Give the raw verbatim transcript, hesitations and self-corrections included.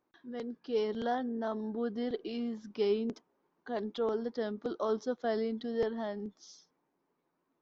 When Kerala Namboodiris gained control, the temple also fell into their hands.